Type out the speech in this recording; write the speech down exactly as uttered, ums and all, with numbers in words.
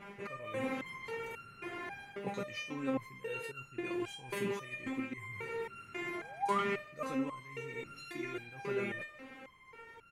وقد اشتهر في الآفاق بأوصاف الخير كلها. دخلوا عليه في من دخل من